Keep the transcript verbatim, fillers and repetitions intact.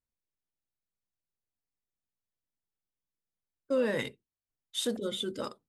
对，是的，是的。